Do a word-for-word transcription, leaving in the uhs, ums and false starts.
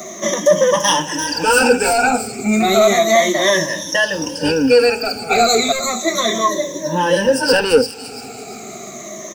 चलिए